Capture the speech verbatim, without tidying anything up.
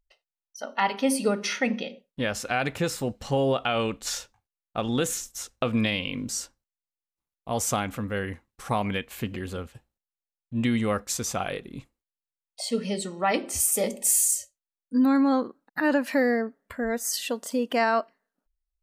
So Atticus, your trinket. Yes, Atticus will pull out a list of names, all signed from very prominent figures of New York society. To his right sits... Norma, out of her purse, she'll take out